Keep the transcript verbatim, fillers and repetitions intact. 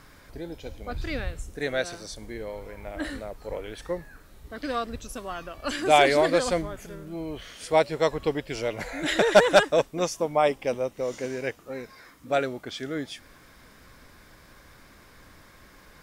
Tri ili četiri mjeseca? Pa tri mjeseca. Tri mjeseca sam bio na porodiljskom. Tako da je odlično savladao. Da, i onda sam shvatio kako je to biti žena. Odnosno majka, da to kad je rekao Bale Vukašinović.